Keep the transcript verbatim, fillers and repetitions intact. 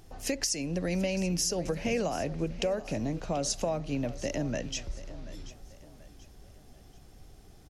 Fixing the remaining silver halide would darken and cause fogging of the image.